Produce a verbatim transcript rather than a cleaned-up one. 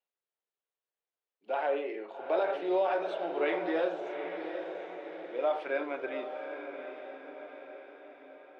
ده حقيقي. خد بالك في واحد اسمه ابراهيم دياز بيلعب في ريال مدريد.